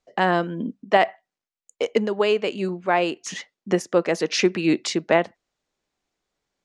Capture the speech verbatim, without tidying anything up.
um, that in the way that you write this book as a tribute to Berta,